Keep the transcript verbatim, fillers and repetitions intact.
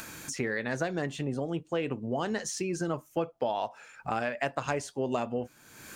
here. And as I mentioned, he's only played one season of football uh, at the high school level